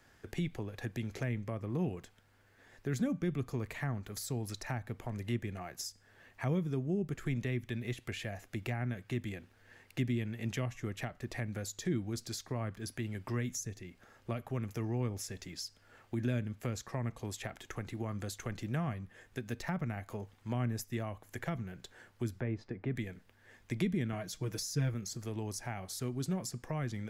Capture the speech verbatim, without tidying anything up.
the people that had been claimed by the Lord. There is no biblical account of Saul's attack upon the Gibeonites. However, the war between David and Ishbosheth began at Gibeon. Gibeon in Joshua chapter ten verse two was described as being a great city, like one of the royal cities. We learn in First Chronicles chapter twenty-one verse twenty-nine that the tabernacle, minus the Ark of the Covenant, was based at Gibeon. The Gibeonites were the servants of the Lord's house, so it was not surprising that